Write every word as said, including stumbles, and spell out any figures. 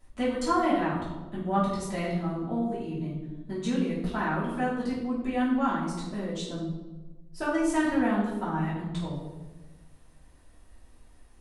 They were tired out and wanted to stay at home all the evening, and Julia Cloud felt that it would be unwise to urge them. So they sat around the fire and talked.